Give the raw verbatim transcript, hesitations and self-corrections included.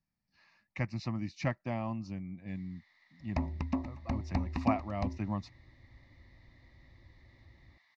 catching some of these check downs and, and you know, I would say like flat routes. They'd run some